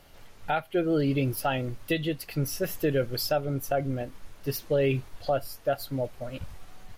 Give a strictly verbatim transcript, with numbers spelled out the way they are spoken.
After the leading sign, digits consisted of a seven-segment display plus decimal point.